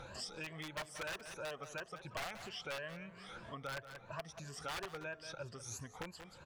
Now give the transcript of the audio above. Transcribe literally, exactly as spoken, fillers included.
irgendwie was selbst, äh, was selbst auf die Beine zu stellen. Und da hatte ich dieses Radio Ballett, also das ist eine Kunst,